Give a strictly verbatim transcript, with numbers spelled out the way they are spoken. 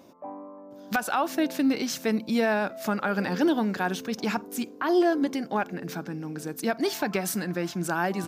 Was auffällt, finde ich, wenn ihr von euren Erinnerungen gerade spricht, ihr habt sie alle mit den Orten in Verbindung gesetzt. Ihr habt nicht vergessen, in welchem Saal diese